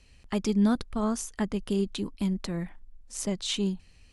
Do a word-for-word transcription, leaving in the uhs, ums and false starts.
"I did not pause at the gate you enter," said she.